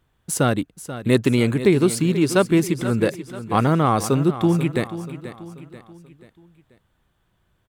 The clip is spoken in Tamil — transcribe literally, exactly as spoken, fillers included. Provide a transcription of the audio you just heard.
சாரி, நேத்து நீ என்கிட்ட ஏதோ சீரியஸா பேசிட்டு இருந்த, ஆனா நான் அசந்து தூங்கிட்டேன்.